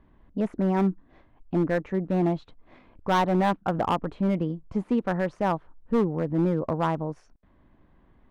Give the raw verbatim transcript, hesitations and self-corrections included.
"Yes, ma'am," and Gertrude vanished, glad enough of the opportunity to see for herself who were the new arrivals.